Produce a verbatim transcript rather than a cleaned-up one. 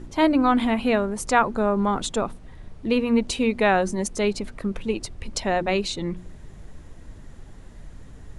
Turning on her heel, the stout girl marched off, leaving the two girls in a state of complete perturbation.